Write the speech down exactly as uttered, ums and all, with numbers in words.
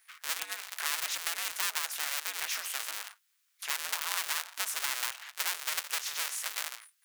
Senin kardeşim beni hitaben söylediği meşhur sözü bu. Kendini hala nasıl derler? Biraz garip geçici hissediyorum.